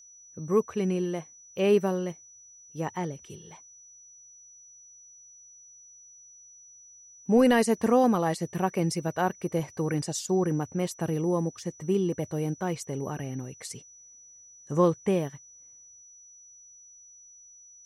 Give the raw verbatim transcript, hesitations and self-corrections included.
Brooklynille, Eivalle ja Alekille. Muinaiset roomalaiset rakensivat arkkitehtuurinsa suurimmat mestariluomukset villipetojen taisteluareenoiksi. Voltaire,